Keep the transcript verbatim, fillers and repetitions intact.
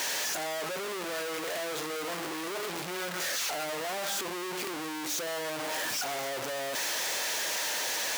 Uh, but anyway, as we're going to be looking here, uh, last week we saw uh, that